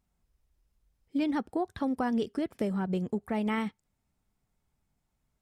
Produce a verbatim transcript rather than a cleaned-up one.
Liên Hợp Quốc thông qua nghị quyết về hòa bình Ukraine.